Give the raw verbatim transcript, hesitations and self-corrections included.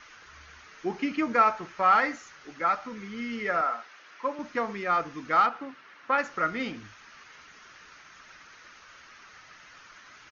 O que, que o gato faz? O gato mia. Como que é o miado do gato? Faz para mim?